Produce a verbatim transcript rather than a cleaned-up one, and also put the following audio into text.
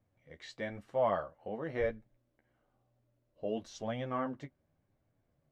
Extend far overhead. Hold sling and arm to